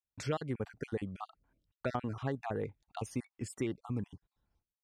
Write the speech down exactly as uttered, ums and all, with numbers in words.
ꯇꯔꯥꯒꯤ ꯃꯊꯛꯇ ꯂꯩꯕ ꯀꯥꯡ ꯍꯥꯏꯇꯥꯔꯦ ꯑꯁꯤ ꯁ꯭ꯇꯦꯠ ꯑꯃꯅꯤ꯫